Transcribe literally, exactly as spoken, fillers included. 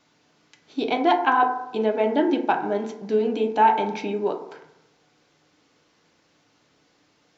he ended up in a random department doing data entry work